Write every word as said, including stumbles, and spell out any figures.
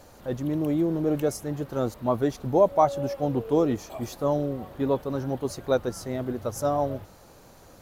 é diminuir o número de acidentes de trânsito, uma vez que boa parte dos condutores estão pilotando as motocicletas sem habilitação.